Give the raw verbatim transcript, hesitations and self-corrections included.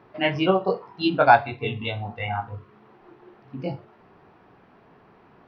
Net zero. तो तीन प्रकार के इक्विलिब्रियम होते हैं यहाँ पे, ठीक है।